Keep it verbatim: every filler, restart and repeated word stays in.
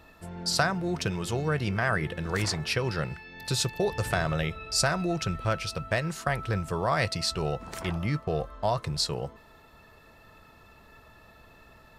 Sam Walton was already married and raising children. To support the family, Sam Walton purchased a Ben Franklin variety store in Newport, Arkansas.